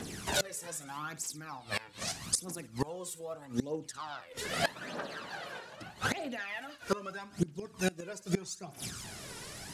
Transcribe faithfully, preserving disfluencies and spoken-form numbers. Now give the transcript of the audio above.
This place has an odd smell, man. It smells like rose water on low tide. Hey, Diana. Hello, madame. We brought the, the rest of your stuff.